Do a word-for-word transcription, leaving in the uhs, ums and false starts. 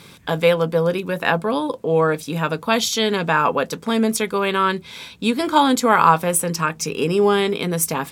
availability with Eberl, or if you have a question about what deployments are going on, you can call into our office and talk to anyone in the staff